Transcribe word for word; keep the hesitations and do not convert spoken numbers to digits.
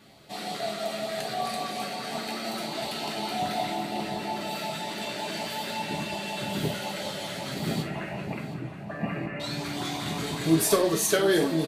We installed the stereo